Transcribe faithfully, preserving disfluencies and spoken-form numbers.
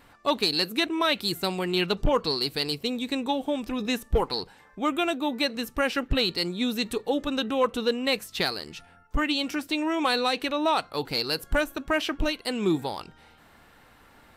Okay, let's get Mikey somewhere near the portal. If anything, you can go home through this portal. We're gonna go get this pressure plate and use it to open the door to the next challenge. Pretty interesting room, I like it a lot. Okay, let's press the pressure plate and move on.